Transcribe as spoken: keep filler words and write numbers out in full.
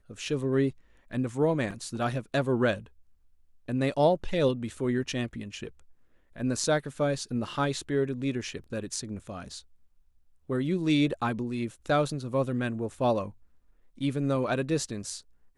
of chivalry, and of romance that I have ever read, and they all paled before your championship, and the sacrifice and the high-spirited leadership that it signifies. Where you lead, I believe, thousands of other men will follow, even though at a distance,